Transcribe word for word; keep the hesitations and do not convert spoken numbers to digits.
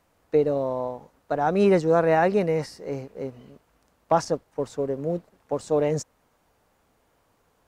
pero para mí ir a ayudarle a alguien es, es, es pasa por sobre, por sobre